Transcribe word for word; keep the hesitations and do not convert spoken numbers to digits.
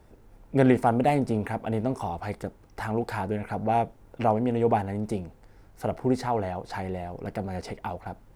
เงินรีฟันไม่ได้จริงๆครับอันนี้ต้องขออภัยกับทางลูกค้าด้วยนะครับว่าเราไม่มีนโยบายนั้นจริงๆสำหรับผู้ที่เช่าแล้วใช้แล้วและกำลังจะเช็คเอาท์ครับ